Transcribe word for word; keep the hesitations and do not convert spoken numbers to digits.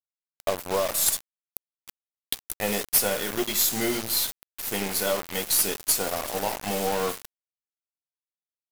of rust. And it, uh, it really smooths things out, makes it uh, a lot more